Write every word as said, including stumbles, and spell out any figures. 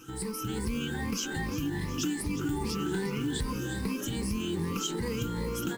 Все с резиночкой, жизнь кружила вижу, ведь резиночкой.